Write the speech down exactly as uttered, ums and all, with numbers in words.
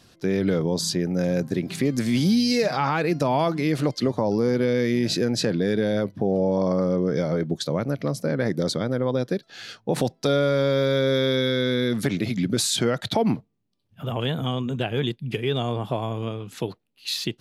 til Løvaas sin drinkfeed. Vi er i dag i flotte lokaler i en kjeller på ja, i Bogstadveien et eller annet sted, eller Hegdalsveien, eller hva det heter, og fått uh, veldig hyggelig besøk, Tom. Ja, det har vi. Det er jo litt gøy da, å ha folk sitte